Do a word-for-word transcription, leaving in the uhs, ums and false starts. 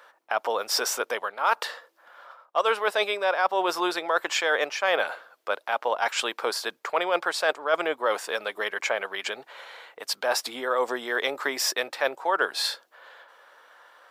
Apple insists that they were not. Others were thinking that Apple was losing market share in China, but Apple actually posted twenty-one percent revenue growth in the Greater China region, its best year-over-year increase in ten quarters.